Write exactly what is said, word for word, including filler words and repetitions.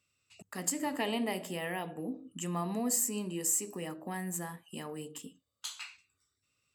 Katika kalenda ya Kiarabu, Jumamosi ndiyo siku ya kwanza ya wiki.